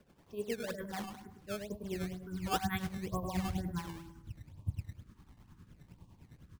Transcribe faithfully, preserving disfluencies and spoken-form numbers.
stated that the mass of the Earth appearance was one hundred ninety or one hundred ninety.